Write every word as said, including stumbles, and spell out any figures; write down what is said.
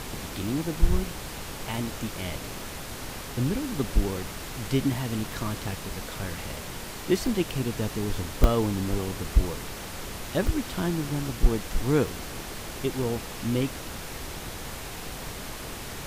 the beginning of the board and at the end. The middle of the board didn't have any contact with the cutter head. This indicated that there was a bow in the middle of the board. Every time you run the board through, it will make